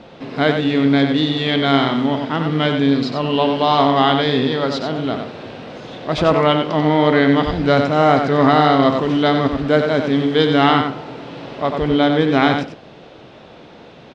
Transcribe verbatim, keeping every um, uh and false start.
هدي نبينا محمد صلى الله عليه وسلم، وشر الأمور محدثاتها، وكل محدثة بدعة، وكل بدعة